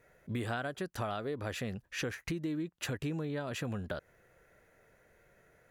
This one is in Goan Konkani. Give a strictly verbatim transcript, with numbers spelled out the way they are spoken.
बिहाराचे थळावे भाशेंत षष्ठी देवीक छठी मैया अशें म्हण्टात.